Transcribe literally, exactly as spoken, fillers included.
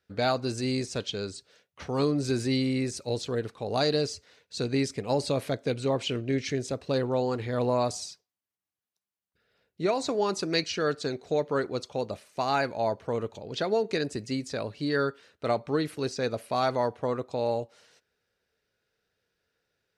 bowel disease such as Crohn's disease, ulcerative colitis. So these can also affect the absorption of nutrients that play a role in hair loss. You also want to make sure to incorporate what's called the five R protocol, which I won't get into detail here, but I'll briefly say the five R protocol.